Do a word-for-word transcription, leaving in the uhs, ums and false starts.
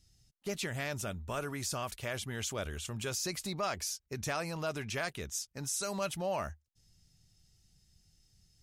Get your hands on buttery soft cashmere sweaters from just sixty bucks, Italian leather jackets, and so much more.